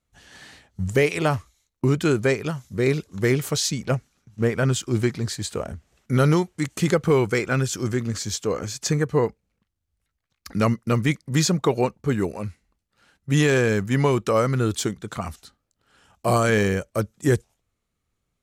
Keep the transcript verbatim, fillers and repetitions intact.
Hvaler, uddøde hvaler, hval, hvalfossiler, hvalernes udviklingshistorie. Når nu vi kigger på hvalernes udviklingshistorie, så tænker jeg på, når, når vi, vi som går rundt på jorden, vi, øh, vi må jo døje med noget tyngdekraft. Og, øh, og jeg